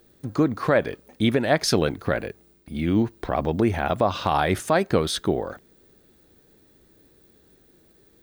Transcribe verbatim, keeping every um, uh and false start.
good credit, even excellent credit. You probably have a high FICO score.